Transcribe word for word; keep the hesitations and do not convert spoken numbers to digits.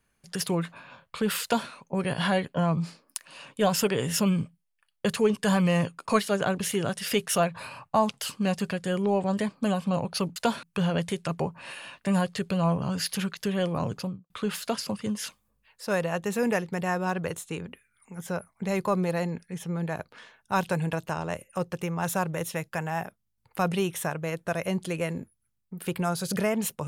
jättestor klyfta. Och det här, um, ja, så det är som, jag tror inte det här med kortare arbetstid att det fixar allt, men jag tycker att det är lovande. Men att man också ofta behöver titta på den här typen av strukturella liksom, klyfta som finns. Så är det, att det är så underligt med det här med arbetstid. Alltså, det har ju kommit en, liksom under artonhundratalet, åtta timmars arbetsvecka när fabriksarbetare äntligen fick någon sorts gräns på